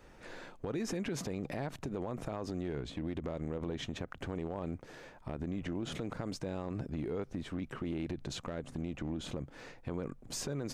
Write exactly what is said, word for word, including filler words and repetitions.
What is interesting, after the one thousand years, you read about in Revelation chapter twenty-one, uh, the New Jerusalem comes down, the earth is recreated, describes the New Jerusalem. And when sin and